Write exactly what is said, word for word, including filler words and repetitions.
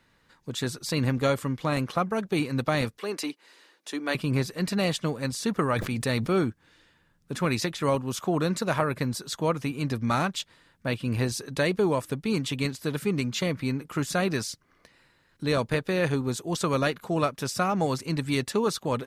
which has seen him go from playing club rugby in the Bay of Plenty to making his international and Super Rugby debut. The twenty-six-year-old was called into the Hurricanes squad at the end of March, making his debut off the bench against the defending champion Crusaders. Leo Pepe, who was also a late call-up to Samoa's end-of-year tour squad